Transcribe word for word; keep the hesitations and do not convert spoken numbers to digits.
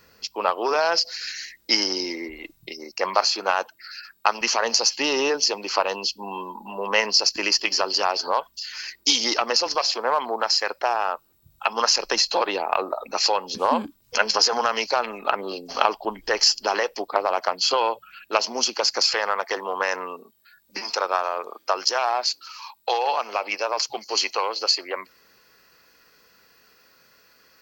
conegudes i, i que hem versionat amb diferents estils i amb diferents moments estilístics del jazz, no? I, a més, els versionem amb una certa, amb una certa història de fons, no? Mm. Ens basem una mica en, en el context de l'època de la cançó, les músiques que es feien en aquell moment dintre de, del jazz o en la vida dels compositors, de si havien